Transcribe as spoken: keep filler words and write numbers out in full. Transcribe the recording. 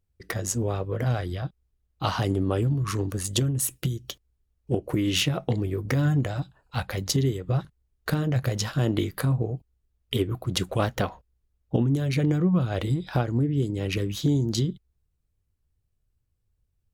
Omukazi wa buraya aha nyuma y'omujumbuzi John Speke okwija omu Uganda akagireeba kandi akagihandiikaho ebikugikwataho. Omu nyanja Narubaare harimu ebyenyanja bingi